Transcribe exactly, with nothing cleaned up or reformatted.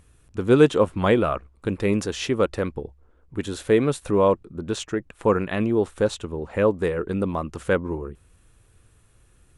The village of Mailar contains a Shiva temple, which is famous throughout the district for an annual festival held there in the month of February.